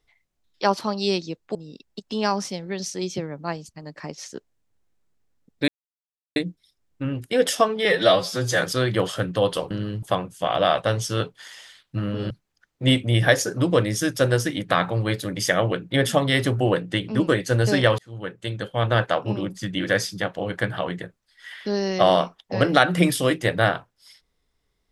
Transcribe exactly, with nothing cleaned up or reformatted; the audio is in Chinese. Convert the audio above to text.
要创业也不，你一定要先认识一些人脉，你才能开始。嗯，因为创业老实讲是有很多种嗯方法啦，但是嗯，嗯你你还是如果你是真的是以打工为主，你想要稳，因为创业就不稳定。如果嗯，你真的是对，要求稳定的话，那倒不如嗯，就留在新加坡会更好一点。啊、对我们对，难听说一点呐、